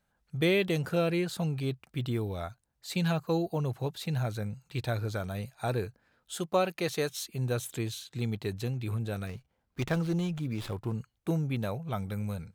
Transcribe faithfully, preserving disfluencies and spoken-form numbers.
बे देंखोआरि संगीत वीडियोआ सिन्हाखौ अनुभव सिन्हाजों दिथाहोजानाय आरो सुपर कैसेटस इंडस्ट्रीज लिमिटेडजों दिहुनजानाय बिथांजोनि गिबि सावथुन तुम बिनाव लांदोंमोन।